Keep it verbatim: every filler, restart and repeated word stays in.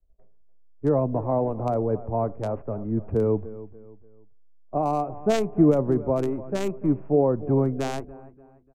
here on the Harland Highway Podcast on YouTube. Uh, thank you, everybody. Thank you for doing that.